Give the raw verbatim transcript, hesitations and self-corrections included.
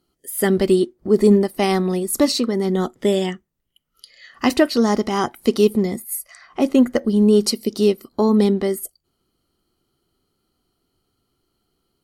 somebody within the family, especially when they're not there. I've talked a lot about forgiveness. I think that we need to forgive all members